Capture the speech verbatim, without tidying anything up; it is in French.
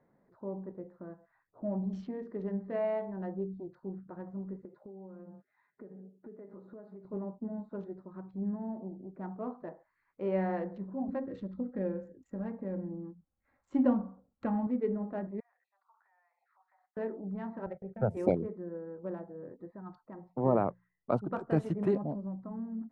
trop peut-être euh, trop ambitieux ce que j'aime faire. Il y en a des qui trouvent par exemple que c'est trop, euh, que peut-être soit je vais trop lentement, soit je vais trop rapidement, ou, ou qu'importe. Et euh, du coup, en fait, je trouve que c'est vrai que hum, si tu as envie d'être dans ta bulle seul, ou bien faire avec quelqu'un Pas qui est OK seul. de, voilà, de, de faire un truc un petit peu, Voilà. Parce ou que tu as partager des cité, moments de temps en temps.